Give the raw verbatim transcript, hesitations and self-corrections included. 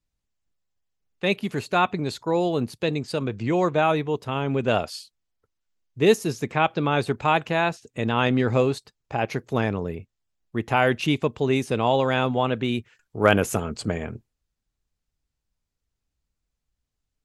Thank you for stopping the scroll and spending some of your valuable time with us. This is the Coptimizer Podcast, and I'm your host, Patrick Flannelly, retired chief of police and all-around wannabe Renaissance man.